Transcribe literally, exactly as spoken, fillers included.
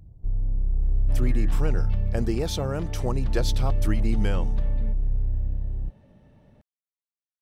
three D printer, and the S R M twenty desktop three D mill.